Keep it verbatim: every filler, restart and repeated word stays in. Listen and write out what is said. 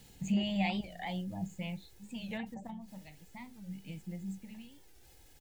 Sí, ahí, ahí va a ser. Sí, yo ahorita estamos organizando, es- les escribí